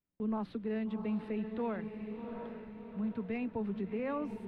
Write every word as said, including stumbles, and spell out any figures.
o nosso grande benfeitor. Muito bem, povo de Deus,